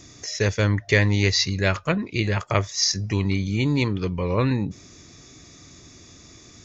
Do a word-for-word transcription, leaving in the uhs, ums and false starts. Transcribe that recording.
Taf amkan i as-ilaqen, ilaq ɣef tsedduliyin imḍebbren.